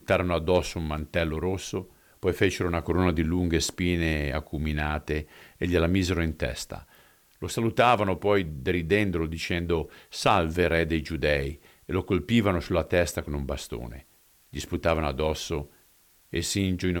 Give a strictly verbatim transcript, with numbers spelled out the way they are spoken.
Portarono addosso un mantello rosso, poi fecero una corona di lunghe spine acuminate e gliela misero in testa. Lo salutavano poi deridendolo dicendo «Salve, re dei Giudei», e lo colpivano sulla testa con un bastone. Gli sputavano addosso e si ingioinivano